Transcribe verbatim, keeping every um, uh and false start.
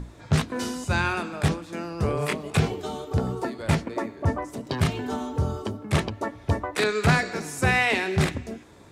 Sound of the ocean roll. You better believe it. It's like the sand